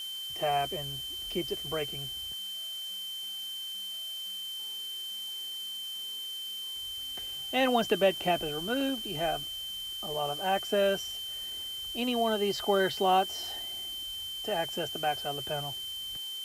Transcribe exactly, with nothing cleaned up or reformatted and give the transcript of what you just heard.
tab and keeps it from breaking. And once the bed cap is removed, you have a lot of access. Any one of these square slots to access the back side of the panel.